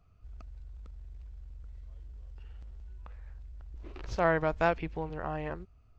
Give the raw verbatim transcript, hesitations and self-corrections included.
Sorry about that, people in their I M.